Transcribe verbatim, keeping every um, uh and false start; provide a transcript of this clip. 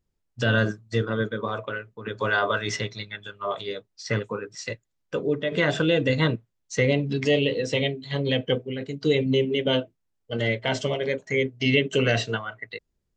যারা যেভাবে ব্যবহার করেন করে পরে আবার রিসাইক্লিং এর জন্য ইয়ে সেল করে দিছে। তো ওটাকে আসলে দেখেন, সেকেন্ড যে সেকেন্ড হ্যান্ড ল্যাপটপ গুলা কিন্তু এমনি এমনি বা মানে কাস্টমারের কাছ থেকে ডিরেক্ট চলে আসে না মার্কেটে।